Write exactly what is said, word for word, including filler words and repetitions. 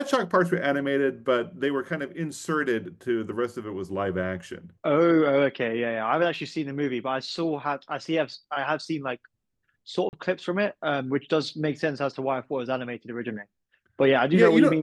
Shock parts were animated, but they were kind of inserted to the rest of it was live action. Oh, okay, yeah, yeah. I haven't actually seen the movie, but I saw have I see have I have seen like sort of clips from it, um, which does make sense as to why I thought it was animated originally. But yeah, I do yeah, know what you, know, you mean